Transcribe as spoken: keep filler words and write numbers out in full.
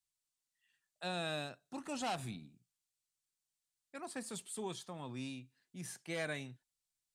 Uh, porque eu já vi. Eu não sei se as pessoas estão ali e se querem